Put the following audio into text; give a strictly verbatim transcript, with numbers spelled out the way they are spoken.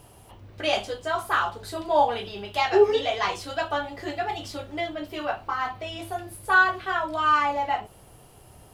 เปลี่ยนชุดเจ้าสาวทุกชั่วโมงเลยดีไหมแกแบบมีหลายๆชุดแบบตอนกลางคืนก็เป็นอีกชุดนึงเป็นฟีลแบบปาร์ตี้สั้นๆฮาวายอะไรแบบ